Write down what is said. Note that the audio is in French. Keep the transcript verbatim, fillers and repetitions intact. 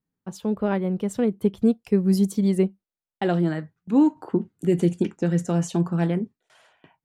corallienne, quelles sont les techniques que vous utilisez? Alors, il y en a beaucoup des techniques de restauration corallienne.